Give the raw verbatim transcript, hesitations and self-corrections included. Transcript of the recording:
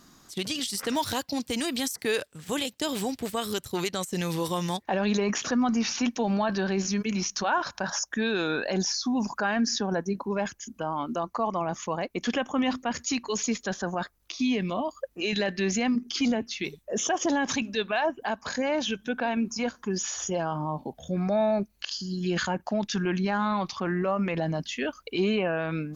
Je dis que justement, racontez-nous eh bien, ce que vos lecteurs vont pouvoir retrouver dans ce nouveau roman. Alors, il est extrêmement difficile pour moi de résumer l'histoire parce qu'elle euh, s'ouvre quand même sur la découverte d'un, d'un corps dans la forêt. Et toute la première partie consiste à savoir qui est mort et la deuxième, qui l'a tué. Ça, c'est l'intrigue de base. Après, je peux quand même dire que c'est un roman qui raconte le lien entre l'homme et la nature. Et euh,